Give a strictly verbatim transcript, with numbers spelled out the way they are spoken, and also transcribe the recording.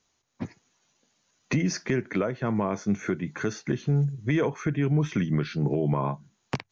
Dies gilt gleichermaßen für die christlichen wie auch für die muslimischen Roma.